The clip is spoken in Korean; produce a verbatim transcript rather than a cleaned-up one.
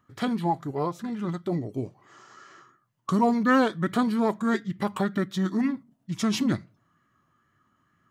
메탄 중학교가 승리를 했던 거고, 그런데 메탄 중학교에 입학할 때쯤 이천십 년